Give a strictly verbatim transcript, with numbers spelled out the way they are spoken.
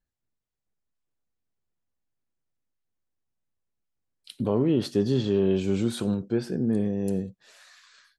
Bah oui, je t'ai dit, j'ai- je joue sur mon P C, mais